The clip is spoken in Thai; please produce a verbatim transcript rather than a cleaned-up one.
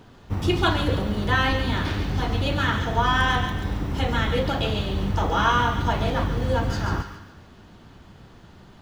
ที่พลอยมาอยู่ตรงนี้ได้เนี่ยพลอยไม่ได้มาเพราะว่าพลอยมาด้วยตัวเองแต่ว่าพลอยได้รับเลือกค่ะ